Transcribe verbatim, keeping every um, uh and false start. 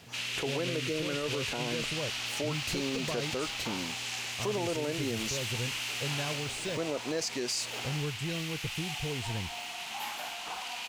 to win the game in overtime, fourteen to thirteen. For the Little Indians, and now we're sick. Quinn Lipniscus. And we're dealing with the food poisoning.